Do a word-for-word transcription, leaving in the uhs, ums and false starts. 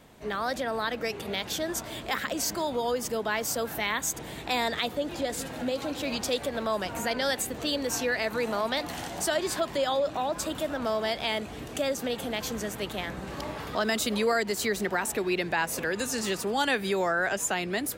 Knowledge and a lot of great connections. High school will always go by so fast, and I think just making sure you take in the moment, because I know that's the theme this year, every moment. So I just hope they all, all take in the moment and get as many connections as they can. Well, I mentioned you are this year's Nebraska Weed Ambassador. This is just one of your assignments.